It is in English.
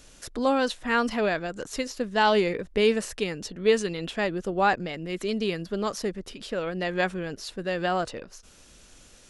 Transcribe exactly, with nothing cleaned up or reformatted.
Explorers found, however, that since the value of beaver skins had risen in trade with the white men, these Indians were not so particular in their reverence for their relatives.